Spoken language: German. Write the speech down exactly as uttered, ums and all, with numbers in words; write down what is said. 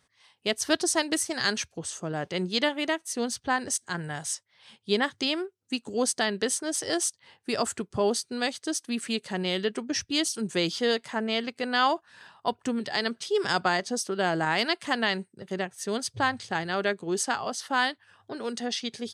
Jetzt wird es ein bisschen anspruchsvoller, denn jeder Redaktionsplan ist anders. Je nachdem, wie groß dein Business ist, wie oft du posten möchtest, wie viele Kanäle du bespielst und welche Kanäle genau, ob du mit einem Team arbeitest oder alleine, kann dein Redaktionsplan kleiner oder größer ausfallen und unterschiedlich